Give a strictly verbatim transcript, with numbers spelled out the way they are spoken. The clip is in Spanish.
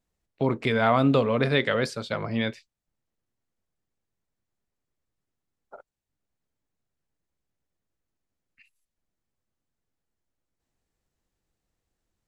porque daban dolores de cabeza, o sea, imagínate.